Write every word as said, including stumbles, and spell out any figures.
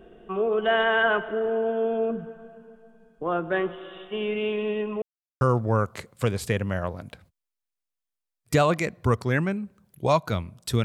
Her work for the state of Maryland. Delegate Brooke Lierman, welcome to an